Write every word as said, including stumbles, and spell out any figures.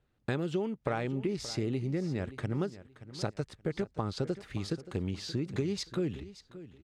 Amazon prime day سیلہِ ہٕنٛدین نرخن منٛز ستتھ پیٹھ پانژستتھ فیصد کمی سۭتۍ گٔیۍ أسۍ کٔلۍ